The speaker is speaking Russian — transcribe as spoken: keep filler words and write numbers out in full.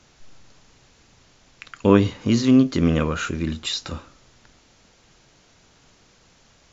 ой извините меня ваше величество